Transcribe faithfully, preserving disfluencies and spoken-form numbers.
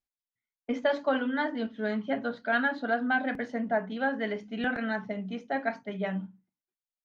Estas columnas de influencia toscana son las más representativas del estilo renacentista castellano.